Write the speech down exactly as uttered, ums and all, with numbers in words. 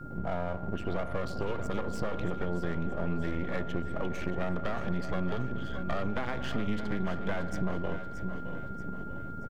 uh, which was our first store. It's a little circular building on the edge of Old Street Roundabout in East London. Um, that actually used to be my dad's mobile.